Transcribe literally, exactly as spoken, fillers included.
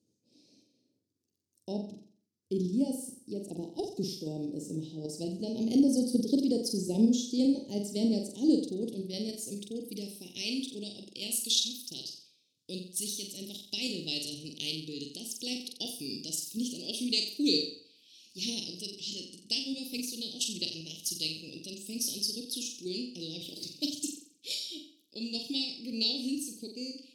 Ob Elias jetzt aber auch gestorben ist im Haus, weil die dann am Ende so zu dritt wieder zusammenstehen, als wären jetzt alle tot und wären jetzt im Tod wieder vereint, oder ob er es geschafft hat und sich jetzt einfach beide weiterhin einbildet. Das bleibt offen. Das finde ich dann auch schon wieder cool. Ja, und dann, darüber fängst du dann auch schon wieder an nachzudenken und dann fängst du an zurückzuspulen, also habe ich auch gemacht, um nochmal genau hinzugucken,